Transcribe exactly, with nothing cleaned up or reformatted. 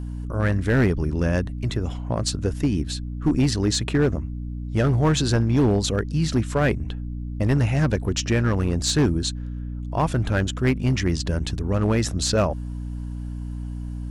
are invariably led into the haunts of the thieves, who easily secure them. Young horses and mules are easily frightened, and in the havoc which generally ensues, oftentimes great injury is done to the runaways themselves.